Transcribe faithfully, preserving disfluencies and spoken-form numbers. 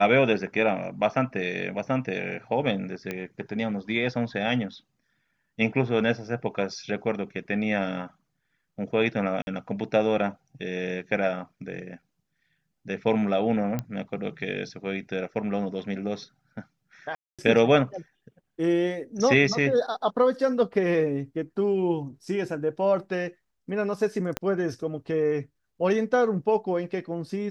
La veo desde que era bastante, bastante joven, desde que tenía unos diez once años. Incluso en esas épocas recuerdo que tenía un jueguito en la, en la computadora eh, que era de, de Fórmula uno, ¿no? Me acuerdo que ese jueguito era Fórmula uno dos mil dos. Sí, Pero bueno, genial. Eh, no, sí, no sé, sí. a- aprovechando que, que tú sigues al deporte, mira, no sé si me puedes como que orientar un poco en qué consiste.